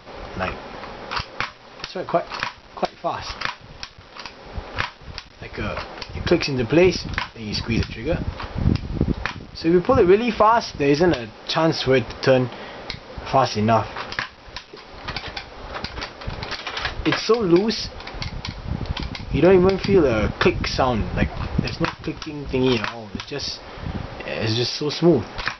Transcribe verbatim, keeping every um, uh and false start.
Like, it's went quite quite fast. Like uh, it clicks into place, then you squeeze the trigger. So if you pull it really fast, there isn't a chance for it to turn fast enough. It's so loose, you don't even feel a click sound. Like there's no clicking thingy at all. It's just, it's just so smooth.